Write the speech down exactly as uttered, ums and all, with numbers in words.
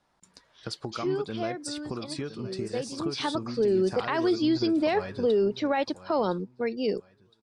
Das Programm wird in Leipzig produziert und Terrestrisch sowie digital über Internet verbreitet.